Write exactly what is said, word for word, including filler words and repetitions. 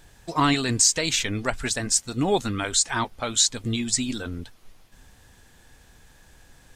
Island Station represents the northernmost outpost of New Zealand.